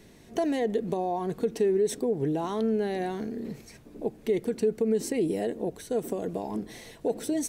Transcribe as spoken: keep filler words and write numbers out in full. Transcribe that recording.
Med barn, kultur i skolan och kultur på museer också för barn. Också